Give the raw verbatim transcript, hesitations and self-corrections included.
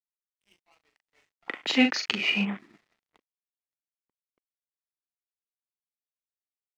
таджикский фильм